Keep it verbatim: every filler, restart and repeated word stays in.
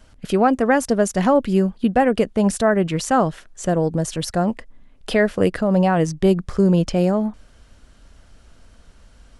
"If you want the rest of us to help you, you'd better get things started yourself," said old Mister Skunk, carefully combing out his big plumey tail.